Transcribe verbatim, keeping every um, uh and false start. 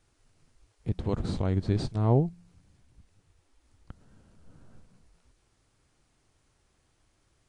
it works like this now.